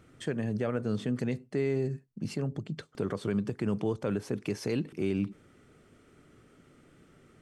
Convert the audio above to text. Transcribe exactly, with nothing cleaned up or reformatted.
Llama la atención que en este hicieron un poquito. El razonamiento es que no puedo establecer que es él el